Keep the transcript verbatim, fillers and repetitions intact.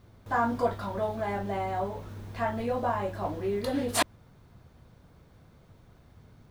ตามกฎของโรงแรมแล้วทางนโยบายของเรื่อง